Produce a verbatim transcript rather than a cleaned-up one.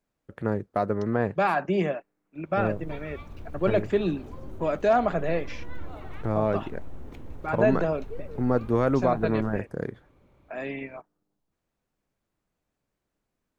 دارك نايت بعد ما مات. بعديها، بعد اه. ما مات. انا بقول لك ايوه. في ال... في وقتها ما خدهاش، اه دي. قطعها، بعدها هم اداها التاني. هم ادوها له سنة بعد ما تانية مات، بتاعي. ايوه. ايوه.